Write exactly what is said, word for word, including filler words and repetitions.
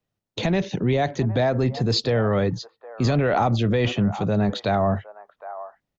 Kenneth reacted badly to the steroids. He's under observation for the next hour.